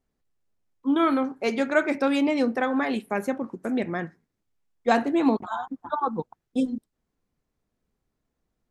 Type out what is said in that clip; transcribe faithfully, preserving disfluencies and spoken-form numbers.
No, no, eh, yo creo que esto viene de un trauma de la infancia por culpa de mi hermano. Yo antes me montaba en todo. Y